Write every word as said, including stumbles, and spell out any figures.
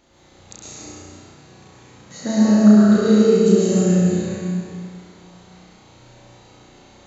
самые крутые видеоролики